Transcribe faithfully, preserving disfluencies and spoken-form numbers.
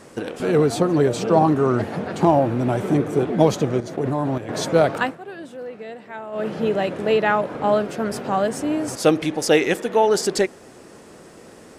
It was certainly a stronger tone than I think that most of us would normally expect. I thought it was really good how he like laid out all of Trump's policies. Some people say if the goal is to take